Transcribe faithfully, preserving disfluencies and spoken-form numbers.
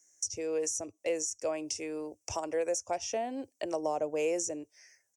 Who is some is going to ponder this question in a lot of ways and